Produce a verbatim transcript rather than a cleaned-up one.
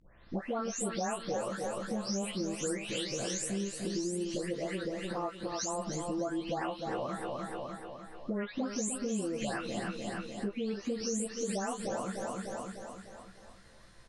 Once the downfall, transmission ratios seems to be that everything caused to fall into bloody downfall. There is something clear about that, which is simply Mister Downfall.